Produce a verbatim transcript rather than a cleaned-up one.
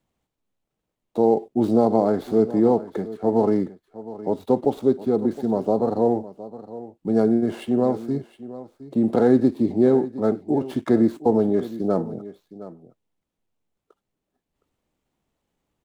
To uznáva aj svätý Job, keď hovorí, od do posvetia by si ma zavrhol, mňa nevšímal si, kým prejde ti hnev, len urči, kedy spomenieš si na mňa.